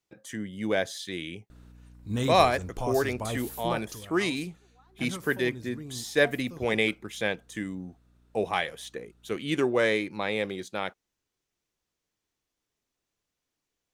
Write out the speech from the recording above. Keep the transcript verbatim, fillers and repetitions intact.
to U S C. Neighbors but according to On three, he's predicted seventy point eight percent to Ohio State. So either way, Miami is not